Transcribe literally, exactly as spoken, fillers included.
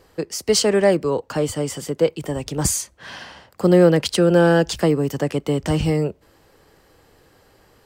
スペシャルライブを開催させていただきます。このような貴重な機会をいただけて大変